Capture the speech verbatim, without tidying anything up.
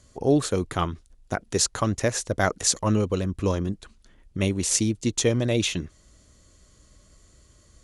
also come that this contest about this honourable employment may receive determination.